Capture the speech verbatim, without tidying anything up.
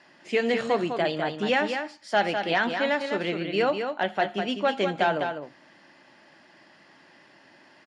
de Jovita y Matías sabe que Ángela sobrevivió al fatídico atentado.